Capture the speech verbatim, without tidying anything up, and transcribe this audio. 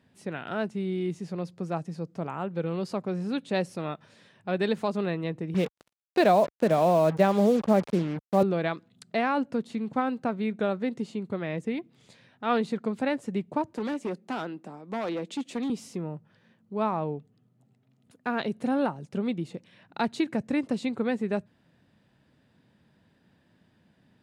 si sono sposati sotto l'albero, non lo so cosa sia successo, ma a vedere le foto non è niente di che. Però, però diamo comunque qualche info. Allora, è alto cinquanta virgola venticinque metri, ha una circonferenza di quattro virgola ottanta metri, boia, è ciccionissimo, wow. Ah, e tra l'altro mi dice, ha circa trentacinque metri da